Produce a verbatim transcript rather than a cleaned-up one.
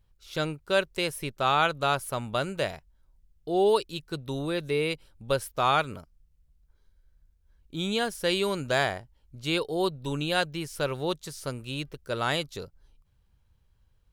शंकर ते सितार दा संबंध ऐ, ओह् इक दुए दे बस्तार न। इ'यां सेही होंदा ऐ जे ओह् दुनिया दी सर्वोच्च संगीत कलाएं च